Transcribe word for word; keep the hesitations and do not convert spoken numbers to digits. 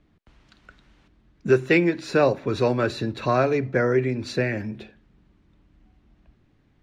The thing itself was almost entirely buried in sand.